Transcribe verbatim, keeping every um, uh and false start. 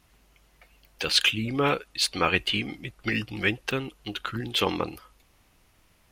Das Klima ist maritim mit milden Wintern und kühlen Sommern.